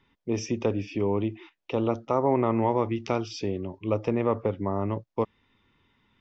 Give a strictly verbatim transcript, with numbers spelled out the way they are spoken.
vestita di fiori, che allattava una nuova vita al seno, la teneva per mano,